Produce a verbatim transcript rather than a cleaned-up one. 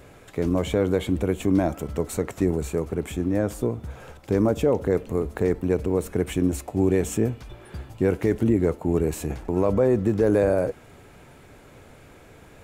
Kai nuo šešiasdešimt trečių metų toks aktyvus jau krepšinė esu, tai mačiau, kaip, kaip Lietuvos krepšinis kūrėsi ir kaip lyga kūrėsi. Labai didelė